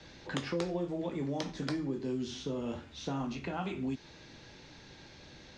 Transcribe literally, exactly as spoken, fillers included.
Control over what you want to do with those uh, sounds. You can have it with